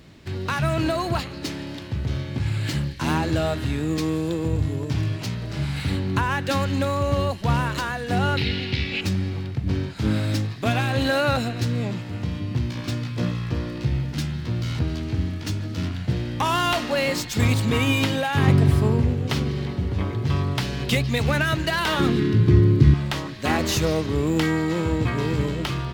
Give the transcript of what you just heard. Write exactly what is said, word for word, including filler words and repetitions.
I don't know why I love you. I don't know why I love you, but I love you. Always treat me like a fool. Kick me when I'm down. That's your rule.